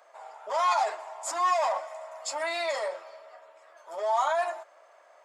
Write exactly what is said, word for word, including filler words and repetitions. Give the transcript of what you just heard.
One, two, three, one.